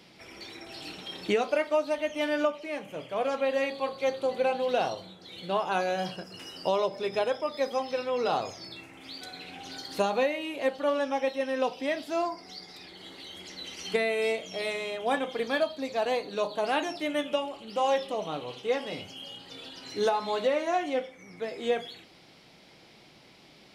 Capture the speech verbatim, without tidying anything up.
Y otra cosa que tienen los piensos, que ahora veréis por qué estos granulados. No, eh, os lo explicaré por qué son granulados. ¿Sabéis el problema que tienen los piensos? Que, eh, bueno, primero explicaré. Los canarios tienen do, dos estómagos. Tienen la mollera y el, y el